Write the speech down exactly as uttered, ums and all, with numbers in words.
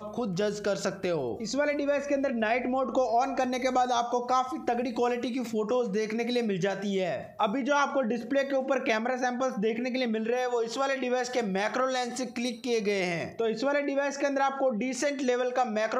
खुद जज कर सकते हो। इस वाले डिवाइस के अंदर नाइट मोड को ऑन करने के बाद आपको काफी तगड़ी क्वालिटी की फोटोज देखने के लिए मिल जाती है। अभी जो आपको डिस्प्ले के ऊपर कैमरा सैंपल्स देखने के लिए मिल रहे हैं वो इस वाले डिवाइस के मैक्रो लेंस से क्लिक किए गए हैं। तो इस वाले डिवाइस के अंदर आपको डिसेंट लेवल का मैक्रो